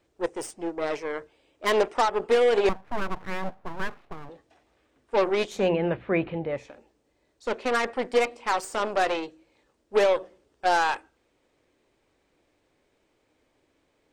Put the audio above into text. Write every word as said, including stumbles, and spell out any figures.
with this new measure, and the probability of selection for reaching in the free condition. So can I predict how somebody will uh,